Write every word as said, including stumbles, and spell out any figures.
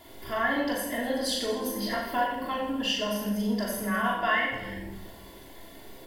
Prahlen das Ende des Sturms nicht abwarten konnten, beschlossen sie, das nahe bei